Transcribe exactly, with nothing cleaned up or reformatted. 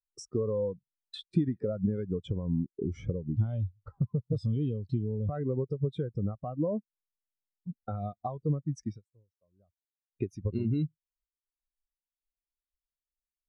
skoro štyrikrát nevedel, čo mám už robiť. Hej, to som videl, ty vole. Fakt, lebo to počuje, to napadlo a automaticky sa z toho stal ľad. Keď si potom... Mm-hmm.